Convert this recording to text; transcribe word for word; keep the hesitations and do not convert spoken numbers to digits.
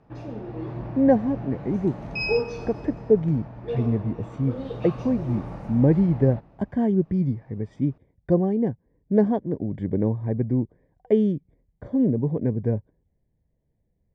ꯅꯍꯥꯛꯅ ꯑꯩꯕꯨ ꯀꯛꯊꯠꯄꯒꯤ ꯍꯩꯅꯕꯤ ꯑꯁꯤ ꯑꯩꯈꯣꯏꯒꯤ ꯃꯔꯤꯗ ꯑꯀꯥꯏꯕ ꯄꯤꯔꯤ ꯍꯥꯏꯕꯁꯤ ꯀꯃꯥꯏꯅ ꯅꯍꯥꯛꯅ ꯎꯗ꯭ꯔꯤꯕꯅꯣ ꯍꯥꯏꯕꯗꯨ ꯑꯩ ꯈꯪꯅꯕ ꯍꯣꯠꯅꯕꯗ